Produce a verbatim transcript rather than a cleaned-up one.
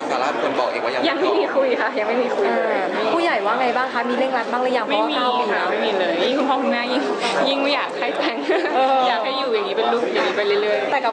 ซาร่าเป็นคนบอกเองว่ายังไม่มีคุยค่ะยังไม่มีคุยเลยผู้ใหญ่ว่าไงบ้างคะมีเร่งรัดบ้างหรือยังไม่มีค่ะไม่มีเลยยิ่งคุณพ่อคุณแม่ยิ่งยิ่งไม่อยากให้แต่งอยากให้อยู่อย่างนี้เป็นลูกอย่างนี้ไปเรื่อยๆ